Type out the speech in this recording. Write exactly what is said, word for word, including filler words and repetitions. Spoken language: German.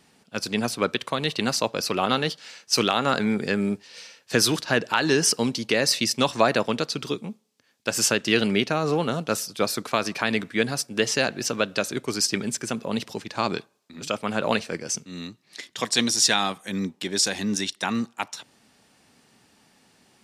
Also den hast du bei Bitcoin nicht, den hast du auch bei Solana nicht. Solana im, im, versucht halt alles, um die Gas-Fees noch weiter runterzudrücken. Das ist halt deren Meta so, ne? dass, dass du quasi keine Gebühren hast. Und deshalb ist aber das Ökosystem insgesamt auch nicht profitabel. Mhm. Das darf man halt auch nicht vergessen. Mhm. Trotzdem ist es ja in gewisser Hinsicht dann attraktiv.